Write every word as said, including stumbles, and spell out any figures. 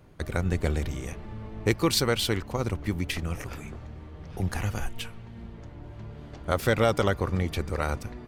la grande galleria e corse verso il quadro più vicino a lui, un Caravaggio. Afferrata alla cornice dorata,